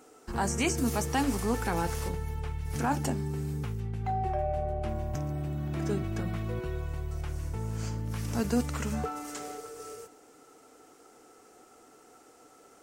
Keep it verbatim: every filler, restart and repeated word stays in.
А здесь мы поставим в углу кроватку. Правда? Кто это там? Пойду открою.